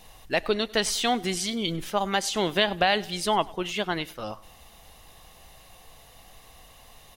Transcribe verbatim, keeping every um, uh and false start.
La connotation désigne une formation verbale visant à produire un effort.